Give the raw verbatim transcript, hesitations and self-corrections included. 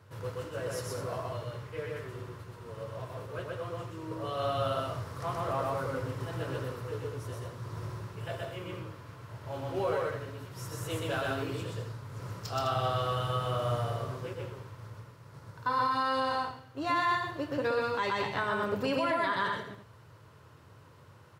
what you guys were uh, prepared to, to uh, offer. Why don't you uh, counter offer Nintendo with the ecosystem? You have him on board and it keeps the same valuation. Uh, uh, yeah, we could have. I, um, we were not.